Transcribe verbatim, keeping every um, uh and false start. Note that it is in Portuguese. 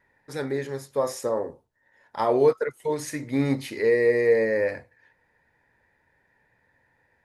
a mesma situação. A outra foi o seguinte, é,